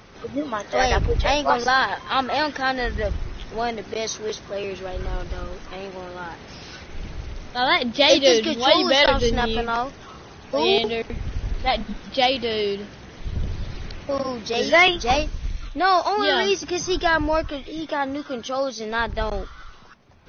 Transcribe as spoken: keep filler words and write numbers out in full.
You my dad. Wait, I ain't gonna lie. I'm, I'm kind of the one of the best Switch players right now, though. I ain't gonna lie. Now that J dude is way better than you. Off. Leander. That J dude. Who? J? J? J? No, only yeah. reason because he got more. He got new controllers and I don't.